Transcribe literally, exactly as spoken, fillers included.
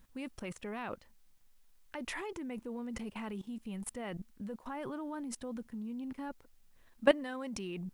We have placed her out." "I tried to make the woman take Hattie Heaphy instead, the quiet little one who stole the communion cup." "But no, indeed.